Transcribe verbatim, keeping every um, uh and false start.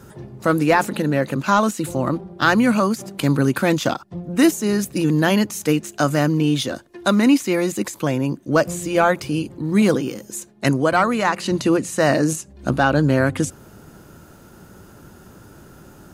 From the African American Policy Forum, I'm your host, Kimberly Crenshaw. This is the United States of Amnesia, a mini-series explaining what C R T really is and what our reaction to it says about America's